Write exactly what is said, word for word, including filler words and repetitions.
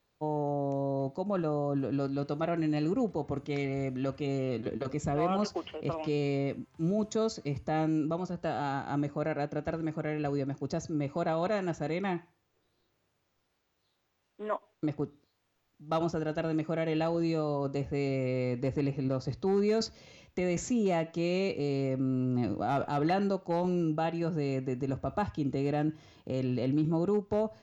o cómo lo, lo, lo tomaron en el grupo, porque lo que lo, lo que sabemos no, no escucho, es que muchos están, vamos hasta a, a mejorar, a tratar de mejorar el audio. ¿Me escuchás mejor ahora, Nazarena? No. ¿Me escu- Vamos a tratar de mejorar el audio desde, desde los estudios. Te decía que eh, hablando con varios de, de, de los papás que integran el, el mismo grupo,